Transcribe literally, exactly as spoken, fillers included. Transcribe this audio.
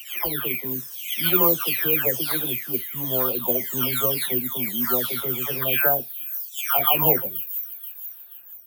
conversations, even though it's for kids, I think we're going to see a few more adult humor jokes, maybe some weed references or something like that. I, I'm hoping.